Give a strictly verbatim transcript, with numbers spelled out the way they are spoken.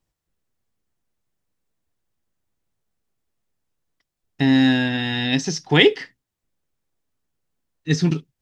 Eh, ¿ese es Quake? Es un...